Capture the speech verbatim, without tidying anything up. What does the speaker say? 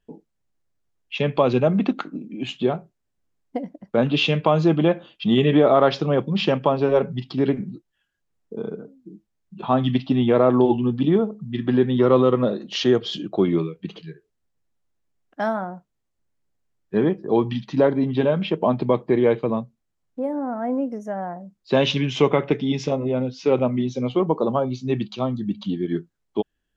Şempanzeden bir tık üst ya. Bence şempanze bile, şimdi yeni bir araştırma yapılmış. Şempanzeler bitkilerin e, hangi bitkinin yararlı olduğunu biliyor. Birbirlerinin yaralarına şey yap koyuyorlar bitkileri. Aa, Evet, o bitkiler de incelenmiş, hep antibakteriyel falan. ya ay ne güzel. Sen şimdi bir sokaktaki insan, yani sıradan bir insana sor bakalım hangisinde bitki hangi bitkiyi veriyor.